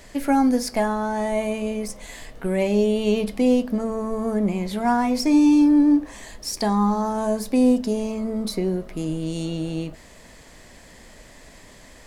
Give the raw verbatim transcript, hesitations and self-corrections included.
From the skies, great big moon is rising, stars begin to peep.